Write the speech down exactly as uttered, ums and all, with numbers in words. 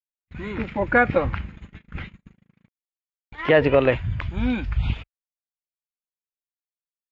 पका तो क्या कले